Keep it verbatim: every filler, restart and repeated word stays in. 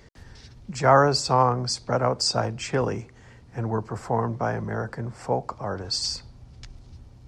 Jara's songs spread outside Chile and were performed by American folk artists.